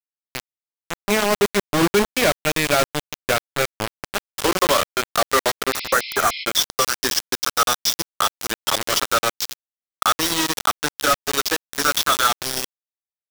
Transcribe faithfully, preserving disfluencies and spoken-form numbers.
আমাদেরকে বলবেন কি আপনার এই রাজনৈতিক যাত্রার ধন্যবাদ আমি আপনি যা বলেছেন সালে আমি